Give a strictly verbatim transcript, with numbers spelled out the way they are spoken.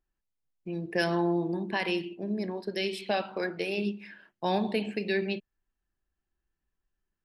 Então, não parei um minuto desde que eu acordei. Ontem fui dormir